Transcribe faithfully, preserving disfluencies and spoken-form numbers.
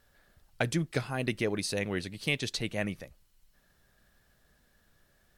I do kind of get what he's saying, where he's like, you can't just take anything.